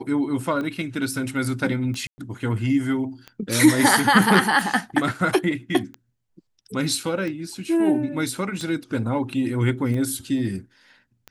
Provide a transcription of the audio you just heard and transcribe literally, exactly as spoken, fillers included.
Eu, eu falaria que é interessante, mas eu estaria mentindo, porque é horrível. É, mas, mas, mas fora isso, tipo, mas fora o direito penal, que eu reconheço que